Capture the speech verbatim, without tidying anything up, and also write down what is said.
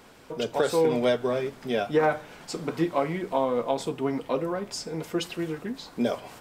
The Preston Webb Rite, yeah. Yeah, so, but the, are you uh, also doing other rites in the first three degrees? No.